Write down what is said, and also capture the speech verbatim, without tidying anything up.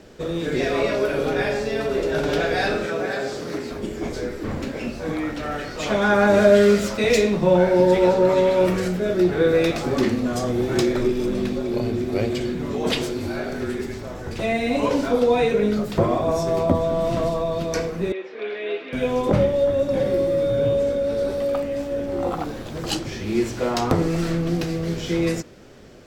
Charles came home very, very tonight, inquiring for his radio. She's gone, she's